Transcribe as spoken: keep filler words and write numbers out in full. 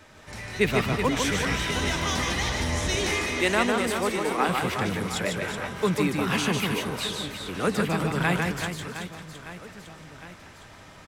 Wir waren unschuldig. Wir nahmen es vor, die Moralvorstellungen zu ändern. Und die Überraschung für uns. Die Leute waren bereit.